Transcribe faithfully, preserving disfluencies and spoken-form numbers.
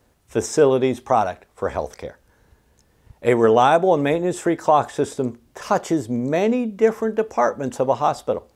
facilities product for healthcare. A reliable and maintenance-free clock system touches many different departments of a hospital.